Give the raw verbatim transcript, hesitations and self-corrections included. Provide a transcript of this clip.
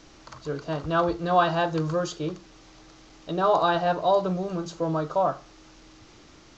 zero ten. Now we, now I have the reverse key, and now I have all the movements for my car.